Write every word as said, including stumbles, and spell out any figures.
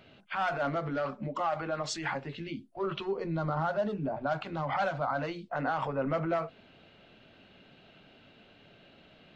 هذا مبلغ مقابل نصيحتك لي. قلت إنما هذا لله، لكنه حلف علي أن آخذ المبلغ